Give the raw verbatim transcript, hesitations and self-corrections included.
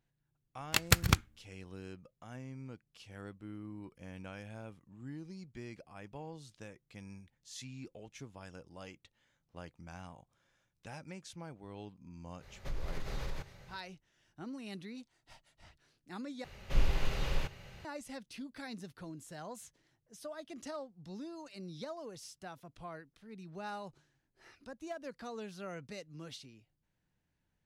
I'm Caleb, I'm a caribou, and I have really big eyeballs that can see ultraviolet light, like Mal. That makes my world much brighter. Hi, I'm Landry. I'm a young... Eyes have two kinds of cone cells, so I can tell blue and yellowish stuff apart pretty well, but the other colors are a bit mushy.